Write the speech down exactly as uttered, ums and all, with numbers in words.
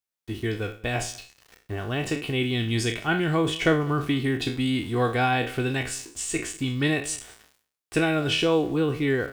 to hear the best in Atlantic Canadian music. I'm your host, Trevor Murphy, here to be your guide for the next sixty minutes. Tonight on the show, we'll hear